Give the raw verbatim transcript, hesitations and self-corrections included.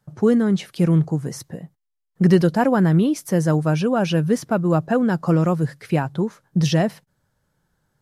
płynąć w kierunku wyspy. Gdy dotarła na miejsce, zauważyła, że wyspa była pełna kolorowych kwiatów, drzew